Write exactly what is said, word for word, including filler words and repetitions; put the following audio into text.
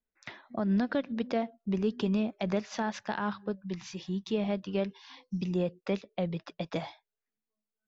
Онно көрбүтэ, били кини эдэр сааска аахпыт билсиһии киэһэ диэн билиэттэр эбит этэ